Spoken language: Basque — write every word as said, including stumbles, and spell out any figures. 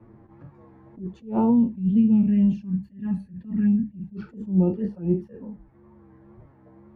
Gutxi hau, irribarreen sortzera zetorren ikuskizun batez aritzeko.